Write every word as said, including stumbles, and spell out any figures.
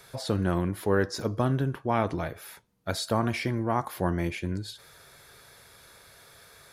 Also known for its abundant wildlife, astonishing rock formations,